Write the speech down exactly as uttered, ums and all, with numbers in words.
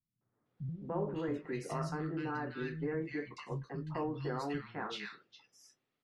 Both races are undeniably very difficult and pose their own challenges.